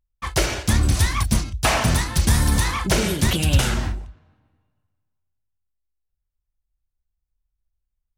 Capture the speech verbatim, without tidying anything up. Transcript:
D Game.